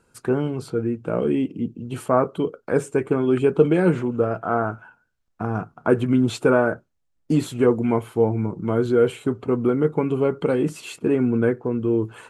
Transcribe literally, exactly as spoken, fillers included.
descanso ali e tal, e, e de fato essa tecnologia também ajuda a, a administrar isso de alguma forma, mas eu acho que o problema é quando vai para esse extremo, né? Quando